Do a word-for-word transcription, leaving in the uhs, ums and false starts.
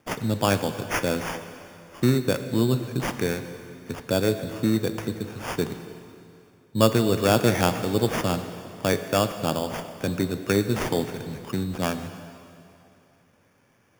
In the Bible it says, "He that ruleth his spirit is better than he that taketh his city." Mother would rather have her little son fight God's battles than be the bravest soldier in the Queen's army.